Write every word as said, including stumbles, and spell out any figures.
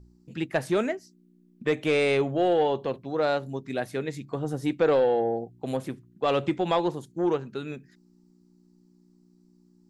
implicaciones de que hubo torturas, mutilaciones y cosas así, pero como si a lo tipo magos oscuros. Entonces